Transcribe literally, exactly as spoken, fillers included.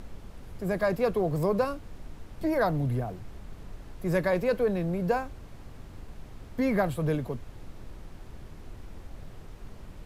Τη δεκαετία του ογδόντα πήραν Μουντιάλ. Τη δεκαετία του ενενήντα πήγαν στον τελικό